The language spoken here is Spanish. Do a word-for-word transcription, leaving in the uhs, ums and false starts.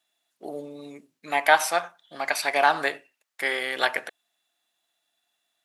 un, una casa, una casa grande, que la que